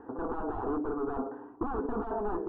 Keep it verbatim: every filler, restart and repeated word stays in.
Reserve bank അറിയപ്പെടുന്നത്. ഈ reserve ബാങ്കിന്റെ